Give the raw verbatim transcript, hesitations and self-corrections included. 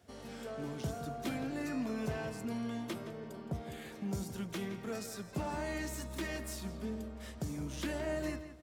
Может, и были мы разными, но с другим просыпаясь, ответь себе, неужели